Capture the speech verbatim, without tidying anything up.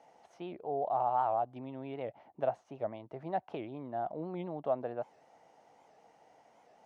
sì, o a a diminuire drasticamente, fino a che in un minuto andrete a